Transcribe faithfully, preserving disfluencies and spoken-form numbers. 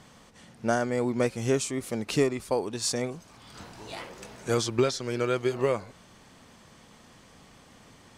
Now I mean, we making history, finna kill these folk with this single. Yeah, it was a blessing, man. You know that bit, bro.